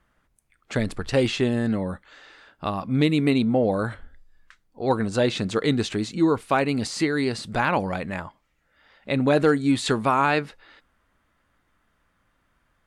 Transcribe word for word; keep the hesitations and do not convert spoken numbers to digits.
transportation, or uh, many, many more organizations or industries, you are fighting a serious battle right now. And whether you survive